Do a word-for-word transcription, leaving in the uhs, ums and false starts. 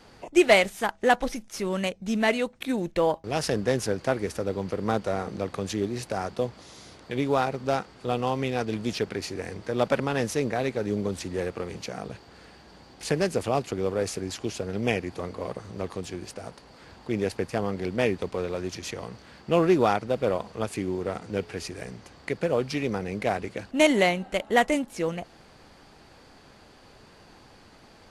Diversa la posizione di Mario Occhiuto. La sentenza del T A R, che è stata confermata dal Consiglio di Stato, riguarda la nomina del vicepresidente e la permanenza in carica di un consigliere provinciale. Sentenza fra l'altro che dovrà essere discussa nel merito ancora dal Consiglio di Stato, quindi aspettiamo anche il merito poi della decisione. Non riguarda però la figura del presidente, che per oggi rimane in carica. Nell'ente la tensione